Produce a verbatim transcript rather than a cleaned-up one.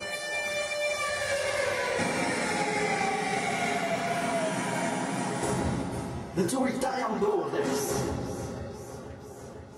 The Tory die on board this.